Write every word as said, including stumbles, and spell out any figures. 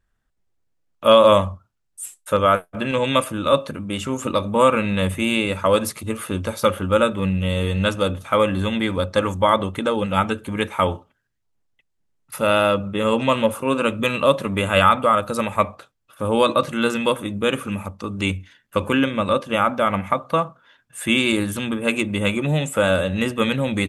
اه اه. فبعدين هم في القطر بيشوفوا في الأخبار إن في حوادث كتير في بتحصل في البلد، وإن الناس بقت بتتحول لزومبي وبقتلوا في بعض وكده، وإن عدد كبير اتحول. فهم المفروض راكبين القطر بي- هيعدوا على كذا محطة، فهو القطر لازم يقف إجباري في المحطات دي. فكل ما القطر يعدي على محطة، في زومبي بيهاجم بيهاجمهم، فالنسبة منهم